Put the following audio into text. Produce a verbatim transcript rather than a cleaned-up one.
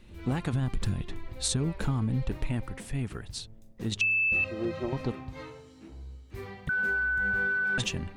Lack of appetite, so common to pampered favorites, is the result of